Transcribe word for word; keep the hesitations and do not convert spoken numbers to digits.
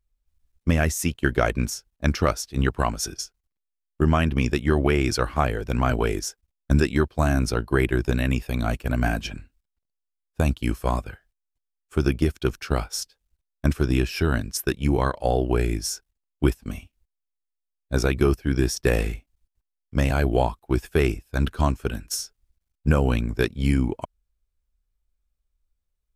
May I seek your guidance and trust in your promises. Remind me that your ways are higher than my ways, and that your plans are greater than anything I can imagine. Thank you, Father, for the gift of trust and for the assurance that you are always with me. As I go through this day, may I walk with faith and confidence, knowing that you are